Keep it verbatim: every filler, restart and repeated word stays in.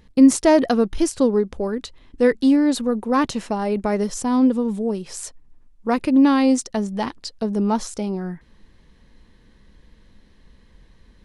Instead of a pistol report, their ears were gratified by the sound of a voice, recognized as that of the mustanger.